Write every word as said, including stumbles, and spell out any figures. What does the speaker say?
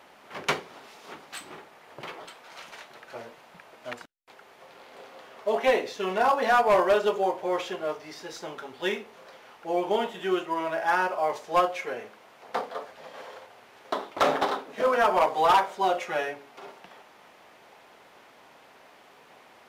Cut it. That's it. Okay, so now we have our reservoir portion of the system complete. What we're going to do is we're going to add our flood tray. Here we have our black flood tray.